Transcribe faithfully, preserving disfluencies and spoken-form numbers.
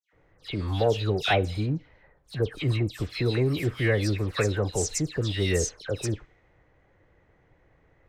the module I D that is need to fill in if we are using, for example, system dot J S, at least